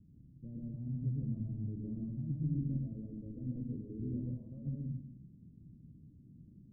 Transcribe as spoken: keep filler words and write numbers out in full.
درهم که پناهندگان همچنین در آیندگان با بزرگی آشنا